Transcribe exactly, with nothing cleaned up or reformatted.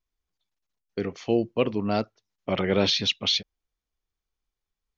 Però fou perdonat per gràcia especial.